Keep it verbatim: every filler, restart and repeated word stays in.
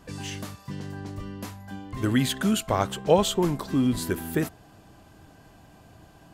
The Reese Goose Box also includes the fifth